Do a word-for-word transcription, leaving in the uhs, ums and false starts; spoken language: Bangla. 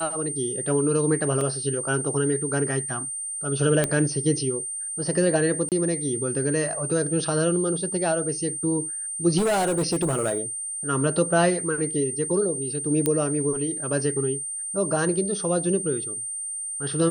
মানে কি একটা অন্যরকম একটা ভালোবাসা ছিল, কারণ তখন আমি একটু গান গাইতাম। তো আমি ছোটবেলায় গান শিখেছিও। তো সেক্ষেত্রে গানের প্রতি মানে কি বলতে গেলে হয়তো একজন সাধারণ মানুষের থেকে আরো বেশি একটু বুঝি বা আরো বেশি একটু ভালো লাগে। কারণ আমরা তো প্রায় মানে কি যে কোনো লোকই, সে তুমি বলো আমি বলি আবার যে কোনোই, তো গান কিন্তু সবার জন্য প্রয়োজন। মানে শুধু